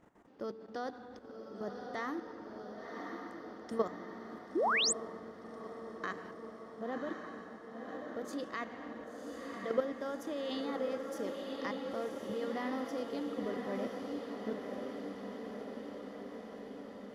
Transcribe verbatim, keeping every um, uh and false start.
તો તત વત્તા ત્વ આ બરાબર. પછી આ ડબલ ત છે એ અહીંયા રહે જ છે. આ ત બેવડાણો છે કેમ ખબર પડે? તો